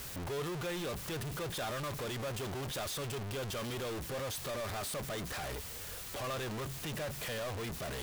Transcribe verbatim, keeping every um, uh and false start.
ଗୋରୁ ଗାଈ ଅତ୍ୟଧିକ ଚାରଣ କରିବା ଯୋଗୁଁ ଚାଷଯୋଗ୍ୟ ଜମିର ଉପର ସ୍ତର ହ୍ରାସ ପାଇଥାଏ, ଫଳରେ ମୃତ୍ତିକା କ୍ଷୟ ହୋଇପାରେ।